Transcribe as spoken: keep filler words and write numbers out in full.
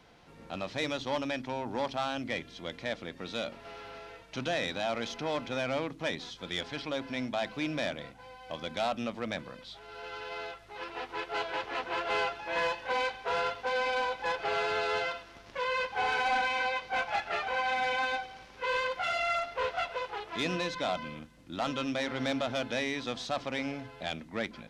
and the famous ornamental wrought iron gates were carefully preserved. Today, they are restored to their old place for the official opening by Queen Mary of the Garden of Remembrance. In this garden, London may remember her days of suffering and greatness.